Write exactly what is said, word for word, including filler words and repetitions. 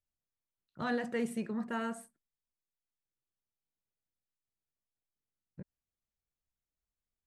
Hola Stacy, ¿cómo estás?